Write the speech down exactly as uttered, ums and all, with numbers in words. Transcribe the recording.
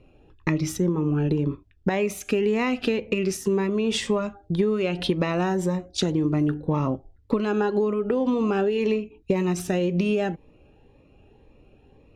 alisema mwalimu. Baiskeli yake ilisimamishwa juu ya kibaraza cha nyumbani kwao. Kuna magurudumu mawili yanasaidia